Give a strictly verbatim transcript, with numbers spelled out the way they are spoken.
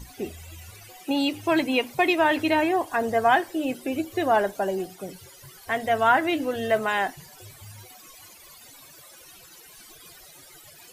நீ இப்பொழுது எப்படி வாழ்கிறாயோ அந்த வாழ்க்கையை பிடித்து வாழ பழகிக்கொள். அந்த வாழ்வில் உள்ள ம